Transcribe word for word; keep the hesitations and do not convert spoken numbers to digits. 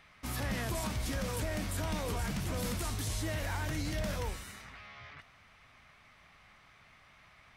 Hands, fuck you, ten toes, black boots, stomp the shit out of you.